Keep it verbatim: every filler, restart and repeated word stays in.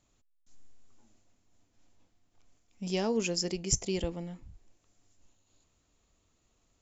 я уже зарегистрирована